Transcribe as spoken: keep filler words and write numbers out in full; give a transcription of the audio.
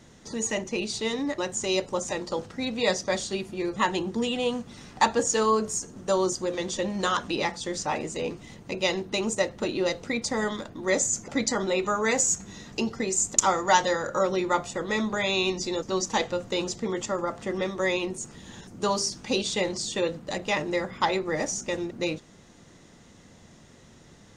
Placentation, let's say a placental previa, especially if you're having bleeding episodes, those women should not be exercising. Again, things that put you at preterm risk, preterm labor risk, increased or rather early rupture membranes, you know, those type of things, premature ruptured membranes. Those patients should, again, they're high risk and they